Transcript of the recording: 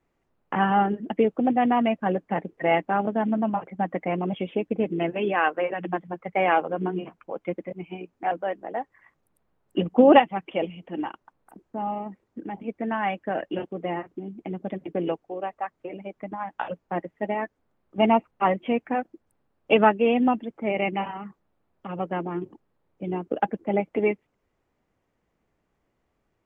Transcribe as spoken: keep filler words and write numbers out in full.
අපි ඔක්කොම දන්නා මේ කලු චරිත්‍රයක් ආව ගමන් මට මතකයි මම ශිෂ්‍යෙක් විදිහට නෙවෙයි ආවේ ඒකට මට මතකයි ආව ගමන් එයාපෝට් එකට මෙහෙ මෙල්බර්න් වල ලොකු රටක් කියලා හිතුණා. so මට හිතුණා ඒක ලොකු දෙයක් නේ. එනකොට මේක ලොකු රටක් කියලා හිතුණා. අලුත් පරිසරයක් වෙනස් කල්චර් එකක් ඒ වගේම අපිට තේරෙන ආව ගමන් එන අපේ කලෙක්ටිව්